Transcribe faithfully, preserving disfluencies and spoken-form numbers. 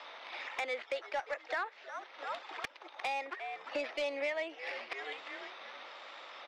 and his beak got ripped off, and he's been really